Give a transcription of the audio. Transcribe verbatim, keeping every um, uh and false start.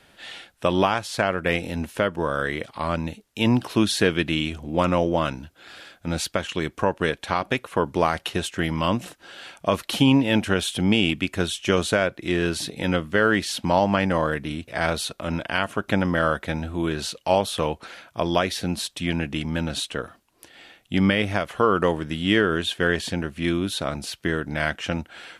the last Saturday in February on Inclusivity one oh one, an especially appropriate topic for Black History Month, of keen interest to me because Josette is in a very small minority as an African American who is also a licensed Unity minister. You may have heard over the years various interviews on Spirit in Action